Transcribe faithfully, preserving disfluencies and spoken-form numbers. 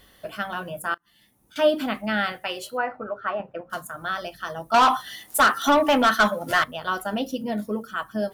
โดยทางเราเนี่ยจะให้พนักงานไปช่วยคุณลูกค้าอย่างเต็มความสามารถเลยค่ะแล้วก็จากห้องเต็มราคาหกพันบาทเนี่ยเราจะไม่คิดเงินคุณลูกค้าเพิ่ม